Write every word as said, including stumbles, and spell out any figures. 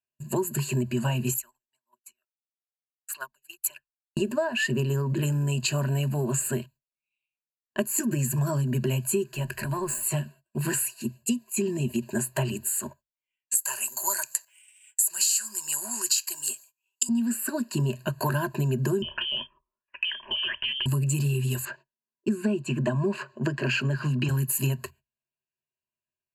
в воздухе напевая веселую мелодию. Слабый ветер едва шевелил длинные черные волосы. Отсюда из малой библиотеки открывался восхитительный вид на столицу. Старый город с мощенными улочками и невысокими аккуратными домиками деревьев. Из-за этих домов, выкрашенных в белый цвет,